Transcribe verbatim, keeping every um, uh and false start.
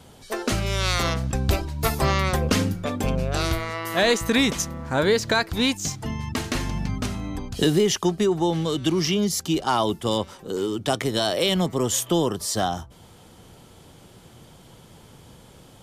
Ej, stric, a vieš kak víc? Vieš, kúpil bom družinský auto, takega enoprostorca.